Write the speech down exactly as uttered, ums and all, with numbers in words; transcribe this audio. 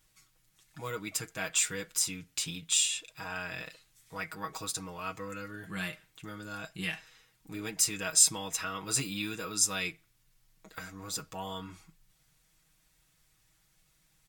what we took that trip to teach at, like, close to Moab or whatever. Right. Do you remember that? Yeah. We went to that small town. Was it you that was like, what was it, Balm?